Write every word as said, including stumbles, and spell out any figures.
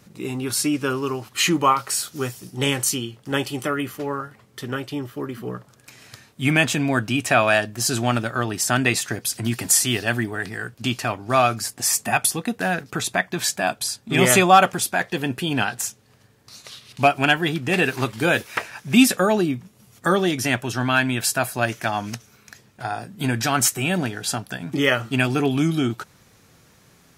and you'll see the little shoebox with Nancy, nineteen thirty-four to nineteen forty-four. You mentioned more detail, Ed. This is one of the early Sunday strips, and you can see it everywhere here. Detailed rugs, the steps. Look at the perspective steps. You don't yeah. see a lot of perspective in Peanuts. But whenever he did it, it looked good. These early early examples remind me of stuff like, um, uh, you know, John Stanley or something. Yeah. You know, Little Lulu.